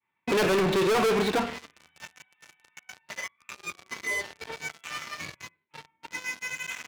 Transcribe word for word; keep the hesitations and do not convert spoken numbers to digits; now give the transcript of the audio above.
என்ன பண்ணி பிடிச்சிருக்கோம் போய் பிடிச்சிட்டோம்.